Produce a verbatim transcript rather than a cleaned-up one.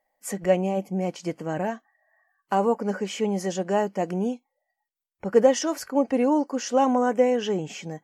Загоняет мяч детвора, а в окнах еще не зажигают огни. По Кадашовскому переулку шла молодая женщина